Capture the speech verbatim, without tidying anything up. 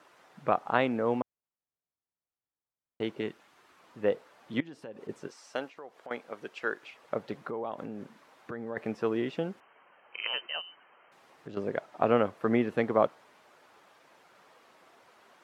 but I know my take it that you just said it's a central point of the church of to go out and bring reconciliation. Yeah. It's just like, I don't know, for me to think about